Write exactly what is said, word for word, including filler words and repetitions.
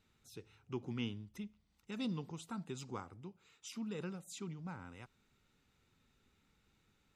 documenti e avendo un costante sguardo sulle relazioni umane.